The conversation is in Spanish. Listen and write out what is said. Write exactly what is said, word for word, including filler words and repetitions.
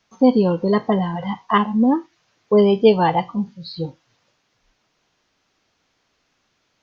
posterior de la palabra arma puede llevar a confusión.